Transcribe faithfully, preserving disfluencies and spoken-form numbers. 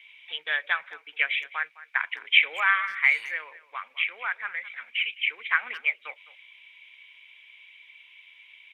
您的丈夫比较喜欢打足球啊，还是网球啊？他们想去球场里面做。